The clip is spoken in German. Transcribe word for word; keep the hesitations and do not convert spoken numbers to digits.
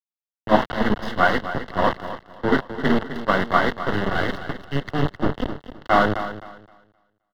noch einen zweiten Gott, drücken zwei weitere Leichtetitel als